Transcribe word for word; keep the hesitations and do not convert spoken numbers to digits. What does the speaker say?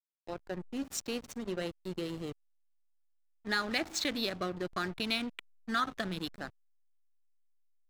और countries states में divide की गई है। Now let's study about the continent north America.